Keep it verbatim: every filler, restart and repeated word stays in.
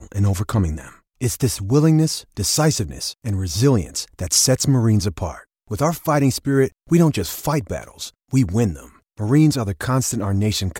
in overcoming them. It's this willingness, decisiveness, and resilience that sets Marines apart. With our fighting spirit, we don't just fight battles, we win them. Marines are the constant our nation